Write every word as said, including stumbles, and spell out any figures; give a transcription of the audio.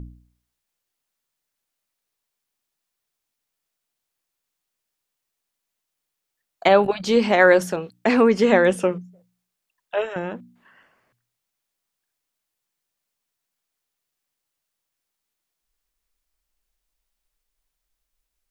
É o Woody Harrelson. É o Woody Harrelson. Aham.